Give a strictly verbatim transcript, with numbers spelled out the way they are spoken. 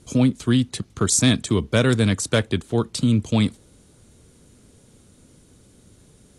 zero point three percent to a better than expected fourteen point